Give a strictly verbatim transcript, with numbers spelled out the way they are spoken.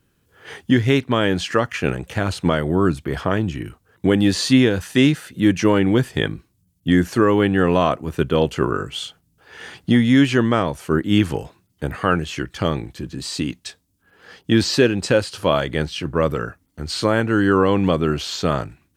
You hate my instruction and cast my words behind you. When you see a thief, you join with him. You throw in your lot with adulterers. You use your mouth for evil and harness your tongue to deceit. You sit and testify against your brother and slander your own mother's son.